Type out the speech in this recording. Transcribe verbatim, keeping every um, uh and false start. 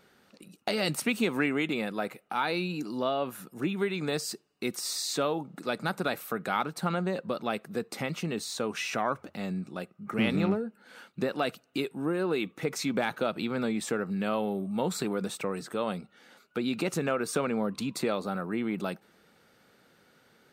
Yeah, and speaking of rereading it, like I love rereading this. It's so like, not that I forgot a ton of it, but like the tension is so sharp and like granular mm-hmm. that like it really picks you back up, even though you sort of know mostly where the story's going. But you get to notice so many more details on a reread. Like